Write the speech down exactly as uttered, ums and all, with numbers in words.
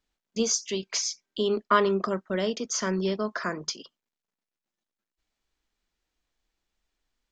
districts in unincorporated San Diego County.